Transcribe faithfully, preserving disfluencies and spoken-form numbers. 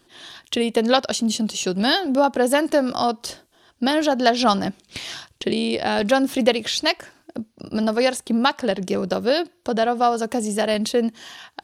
czyli ten lot osiemdziesiąty siódmy, była prezentem od męża dla żony. Czyli John Friedrich Schneck, nowojorski makler giełdowy, podarował z okazji zaręczyn